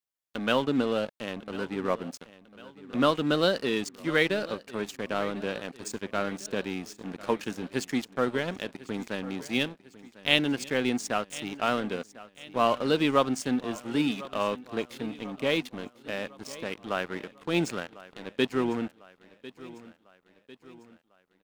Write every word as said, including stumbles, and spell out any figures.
Imelda Miller and Olivia Robinson. Imelda Miller is curator of Torres Strait Islander and Pacific Island Studies in the Cultures and Histories program at the Queensland Museum and an Australian South Sea Islander, while Olivia Robinson is lead of collection engagement at the State Library of Queensland and a Bidjara woman.